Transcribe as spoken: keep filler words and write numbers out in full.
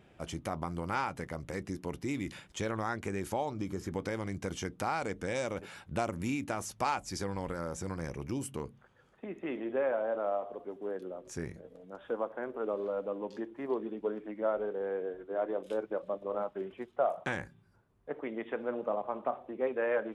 a città abbandonate, campetti sportivi, c'erano anche dei fondi che si potevano intercettare per dar vita a spazi, se non, se non erro, giusto? Sì, sì, l'idea era proprio quella, sì. eh, nasceva sempre dal, dall'obiettivo di riqualificare le, le aree verdi abbandonate in città, eh. e quindi ci è venuta la fantastica idea di